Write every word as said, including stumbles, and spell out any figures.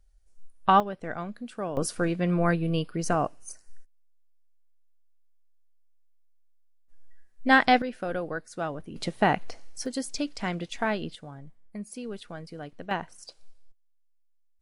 all with their own controls for even more unique results. Not every photo works well with each effect, so just take time to try each one and see which ones you like the best.